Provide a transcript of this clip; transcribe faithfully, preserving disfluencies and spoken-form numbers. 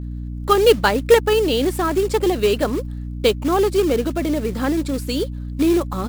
కొన్ని బైక్లపై నేను సాధించగల వేగం, టెక్నాలజీ మెరుగుపడిన విధానం చూసి నేను